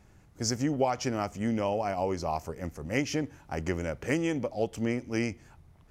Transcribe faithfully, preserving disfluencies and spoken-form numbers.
Because if you watch it enough, you know I always offer information, I give an opinion, but ultimately